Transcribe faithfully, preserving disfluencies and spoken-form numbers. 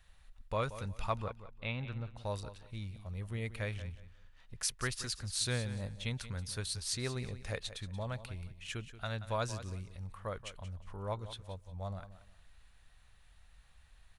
Both in public and in the closet, he, on every occasion, expressed his concern that gentlemen so sincerely attached to monarchy should unadvisedly encroach on the prerogative of the monarch.